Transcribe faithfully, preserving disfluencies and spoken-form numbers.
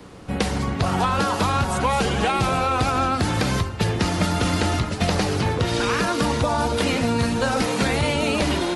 While our hearts were young, I'm walking in the rain.